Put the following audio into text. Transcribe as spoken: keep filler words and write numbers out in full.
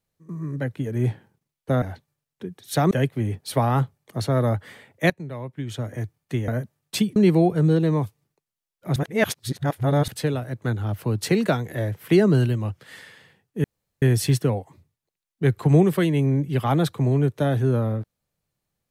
hvad giver det? Der er det samme, der ikke vil svare. Og så er der atten, der oplyser, at det er ti niveau af medlemmer. Og så er der også fortæller, at man har fået tilgang af flere medlemmer øh, sidste år. Ved Kommuneforeningen i Randers Kommune, der hedder